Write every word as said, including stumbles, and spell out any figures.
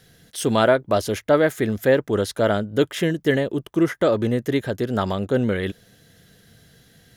सुमाराक बासश्टाव्या फिल्मफॅर पुरस्कारांत दक्षिण तिणें उत्कृश्ट अभिनेत्री खातीर नामांकन मेळयलें.